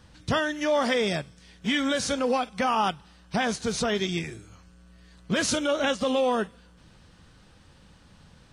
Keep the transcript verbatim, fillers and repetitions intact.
Turn your head. You listen to what God has to say to you. Listen to, as the Lord